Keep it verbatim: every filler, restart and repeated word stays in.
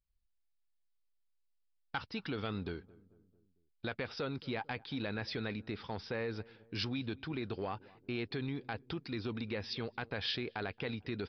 Article vingt-deux. La personne qui a acquis la nationalité française jouit de tous les droits et est tenue à toutes les obligations attachées à la qualité de